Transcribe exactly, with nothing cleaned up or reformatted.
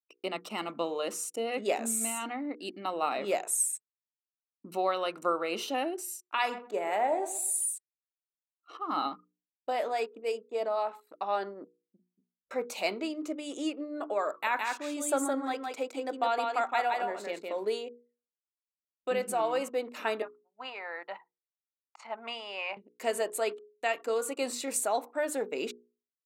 in a cannibalistic yes. manner, eaten alive. Yes. Vor, like, voracious? I guess. Huh. But, like, they get off on pretending to be eaten, or actually, actually someone, someone, like, like taking, taking the body, body part. part. I don't, I don't understand, understand fully. But mm-hmm. it's always been kind of weird to me, because it's, like, that goes against your self-preservation.